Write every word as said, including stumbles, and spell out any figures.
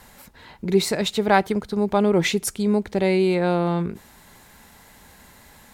Když se ještě vrátím k tomu panu Rošickému, který